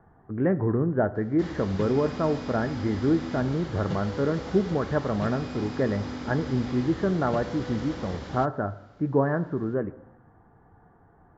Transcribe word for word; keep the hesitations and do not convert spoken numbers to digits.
सगळें घडून जातकीर शंबर वर्सां उपरांत जेजुइट्सांनी धर्मांतरण खूब मोठ्या प्रमाणांत सुरू केलें आनी इन्क्विजिशन नांवाची ही जी संस्था आसा ती गोंयांत सुरू जाली.